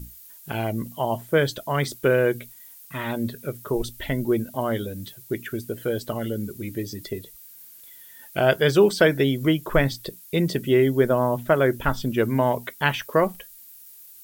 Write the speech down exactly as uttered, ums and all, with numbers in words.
um, our first iceberg, and of course Penguin Island, which was the first island that we visited. Uh, there's also the request interview with our fellow passenger Mark Ashcroft.